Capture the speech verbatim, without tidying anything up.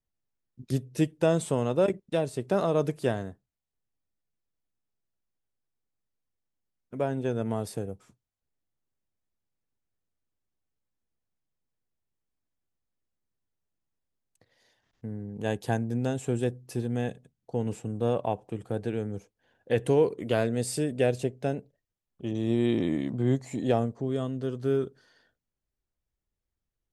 Gittikten sonra da gerçekten aradık yani. Bence de Marcelo. Hmm, yani kendinden söz ettirme konusunda Abdülkadir Ömür. Eto gelmesi gerçekten e, büyük yankı uyandırdı.